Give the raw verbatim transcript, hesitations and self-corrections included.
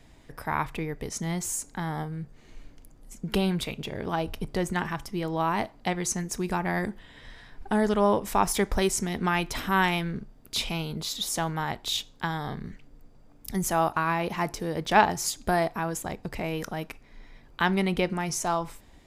your craft or your business. Um, game changer. Like, it does not have to be a lot. Ever since we got our our little foster placement, my time changed so much. Um, and so I had to adjust, but I was like, okay, like, I'm going to give myself